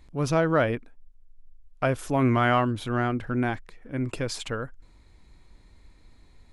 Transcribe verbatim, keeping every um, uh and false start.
Was I right? I flung my arms around her neck and kissed her.